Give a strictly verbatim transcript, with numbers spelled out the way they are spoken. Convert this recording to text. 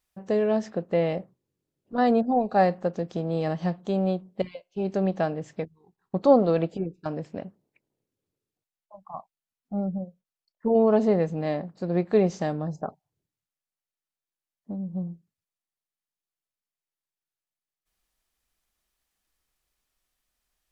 やってるらしくて、前日本帰った時に、あの、ひゃく均に行って毛糸見たんですけど、ほとんど売り切れてたんですね。なんか、うんうん。そうらしいですね。ちょっとびっくりしちゃいました。うんうん。